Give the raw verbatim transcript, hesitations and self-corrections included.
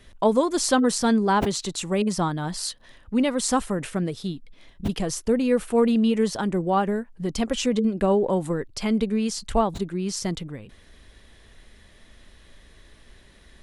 Although the summer sun lavished its rays on us, we never suffered from the heat, because thirty or forty meters underwater, the temperature didn't go over ten degrees, twelve degrees centigrade.